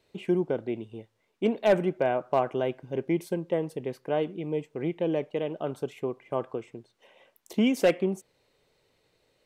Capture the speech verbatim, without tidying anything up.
शुरू कर देनी है। In every part like repeat sentence, describe image, retell lecture and answer short short questions. Three seconds